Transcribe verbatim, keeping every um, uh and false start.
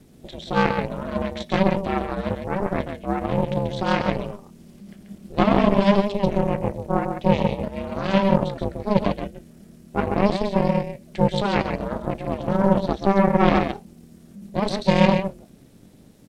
To sign or extend their life already running to sign. Now nineteen fourteen, the line was completed, but necessary to sign, which was known as the third rail. This came